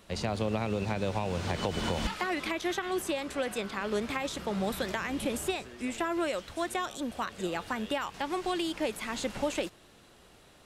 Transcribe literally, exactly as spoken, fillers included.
一下说那轮胎的话，轮胎够不够？大宇开车上路前，除了检查轮胎是否磨损到安全线，雨刷若有脱胶硬化，也要换掉。挡风玻璃可以擦拭泼水。